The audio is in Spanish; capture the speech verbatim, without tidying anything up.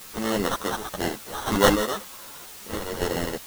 una de las cosas que, que sí valoro, eh,